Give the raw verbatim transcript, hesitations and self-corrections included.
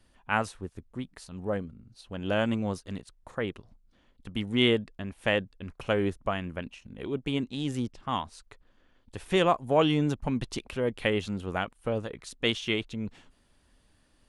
as with the Greeks and Romans, when learning was in its cradle. To be reared and fed and clothed by invention, it would be an easy task to fill up volumes upon particular occasions without further expatiating